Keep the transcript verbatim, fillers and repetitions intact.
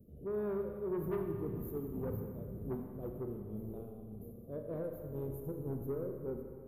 Well, it was really good to see the effort that we, they put in. And um, our, our next New Jersey was